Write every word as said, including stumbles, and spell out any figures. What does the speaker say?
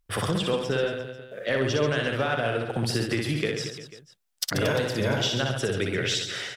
Vervolgens wat uh, Arizona en Nevada, dat komt uh, dit weekend. Ja, ja, ja. Als je senaat uh, beheerst.